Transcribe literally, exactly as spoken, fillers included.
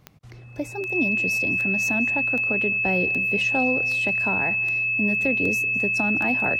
Play something interesting from a soundtrack recorded by Vishal Shekhar in the thirties that's on iHeart.